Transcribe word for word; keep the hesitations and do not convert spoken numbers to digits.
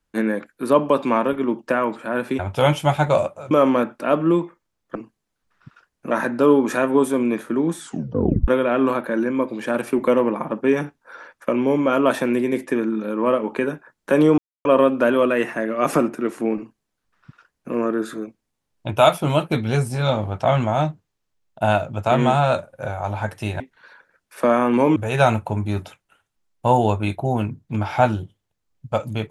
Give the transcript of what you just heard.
هناك ظبط مع الراجل وبتاع ومش عارف يعني ايه. ما بتعملش مع حاجة. لما تقابله راح اداله مش عارف جزء من الفلوس. الراجل قال له هكلمك ومش عارف ايه وجرب العربية. فالمهم قال له عشان نيجي نكتب ال- الورق وكده تاني يوم، ولا رد عليه ولا أي حاجة وقفل تليفونه. يا نهار أسود. انت عارف الماركت بليس دي لما بتعامل معاها، آه بتعامل أمم. معاها آه على حاجتين. فالمهم بعيد عن الكمبيوتر، هو بيكون محل، ب-